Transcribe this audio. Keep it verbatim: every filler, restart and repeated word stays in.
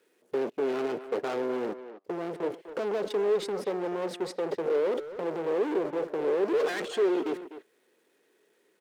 Thank you, Anna, for having me. Wonderful. Congratulations on the most recent award, by the way, your book award. Well, actually, if